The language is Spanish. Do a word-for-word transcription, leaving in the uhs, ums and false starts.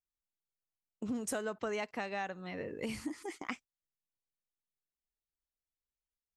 Solo podía cagarme, bebé.